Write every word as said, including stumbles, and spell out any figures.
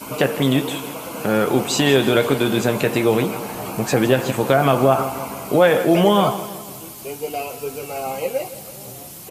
quatre minutes euh, au pied de la côte de deuxième catégorie. Donc ça veut dire qu'il faut quand même avoir, ouais, au moins